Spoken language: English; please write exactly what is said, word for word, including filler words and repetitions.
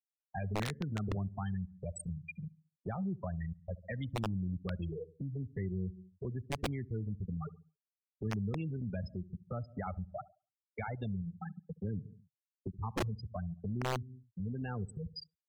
As America's number one finance destination, Yahoo Finance has everything you need whether you're a seasoned trader or just dipping your toes into the market. Join the millions of investors who trust Yahoo Finance. Guide them in the financial journey with comprehensive financial news and analysis